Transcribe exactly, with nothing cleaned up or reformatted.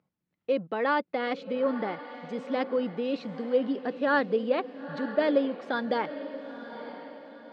एह् बड़ा तैशदेह् होंदा ऐ जिसलै कोई देश दुए गी हथ्यार देइयै जुद्धै लेई उकसांदा ऐ।